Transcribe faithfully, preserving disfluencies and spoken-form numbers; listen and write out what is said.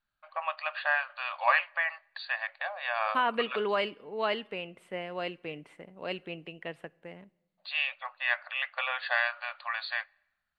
का मतलब शायद ऑयल पेंट से है क्या, या हाँ बिल्कुल, मतलब? ऑयल ऑयल पेंट से है, ऑयल पेंट से ऑयल पेंटिंग कर सकते हैं। जी, क्योंकि एक्रिलिक कलर शायद थोड़े से